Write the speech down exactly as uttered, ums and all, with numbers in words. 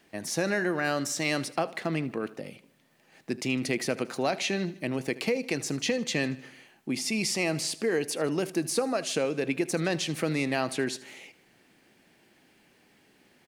and centered around Sam's upcoming birthday. The team takes up a collection, and with a cake and some chin-chin, we see Sam's spirits are lifted so much so that he gets a mention from the announcers.